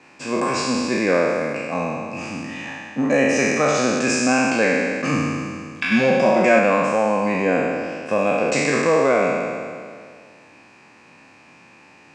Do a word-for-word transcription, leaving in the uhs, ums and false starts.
for a Christmas video. Um, it's a question of dismantling more propaganda on formal media from a particular program.